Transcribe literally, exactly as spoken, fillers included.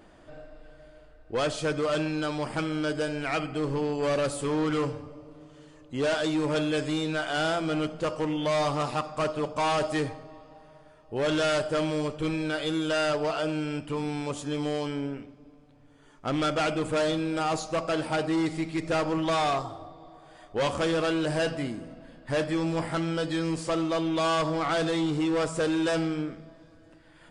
وأشهد أن محمدًا عبده ورسوله. يا أيها الذين آمنوا اتقوا الله حق تقاته ولا تموتن إلا وأنتم مسلمون. أما بعد، فإن أصدق الحديث كتاب الله، وخير الهدي هدي محمد صلى الله عليه وسلم،